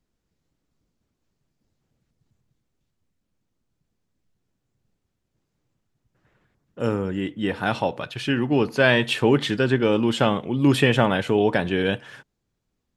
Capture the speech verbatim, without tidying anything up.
呃，也也还好吧。就是如果在求职的这个路上路线上来说，我感觉。